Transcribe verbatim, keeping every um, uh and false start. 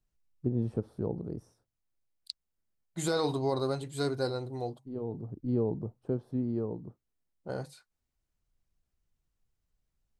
Birinci şahıs yollu reis. Güzel oldu bu arada. Bence güzel bir değerlendirme oldu. İyi oldu. İyi oldu. Çöp suyu iyi oldu. Evet.